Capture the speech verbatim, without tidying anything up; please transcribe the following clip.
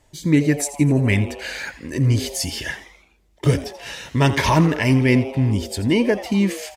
ich mir jetzt im Moment nicht sicher. Gut, man kann einwenden, nicht so negativ,